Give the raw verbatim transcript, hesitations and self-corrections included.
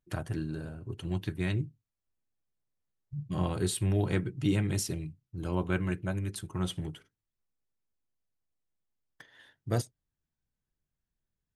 بتاعت الاوتوموتيف يعني. اه اسمه بي ام اس ام، اللي هو بيرمننت ماجنت سynchronous موتور. بس